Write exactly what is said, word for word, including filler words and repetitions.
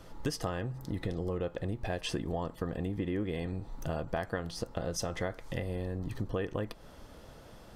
This time, you can load up any patch that you want from any video game, uh, background uh, soundtrack, and you can play it like